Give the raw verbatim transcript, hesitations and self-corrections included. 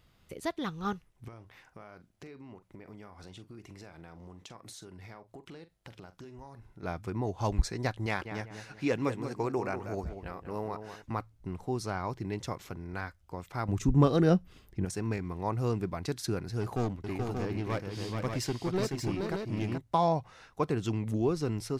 sẽ rất là ngon. Vâng, và thêm một mẹo nhỏ dành cho quý vị thính giả nào muốn chọn sườn heo cốt lết thật là tươi ngon là với màu hồng sẽ nhạt nhạt nha. Khi ấn vào nó sẽ có cái độ đàn hồi đó, đúng không ạ? Mặt khô ráo thì nên chọn phần nạc có pha một chút mỡ nữa thì nó sẽ mềm và ngon hơn, về bản chất sườn nó sẽ hơi khô một tí, như vậy. Và khi sườn cốt lết thì cắt miếng to, có thể dùng búa dần sơ